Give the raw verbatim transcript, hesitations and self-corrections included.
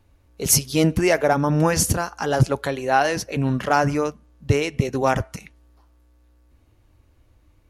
El siguiente diagrama muestra a las localidades en un radio de de Duarte.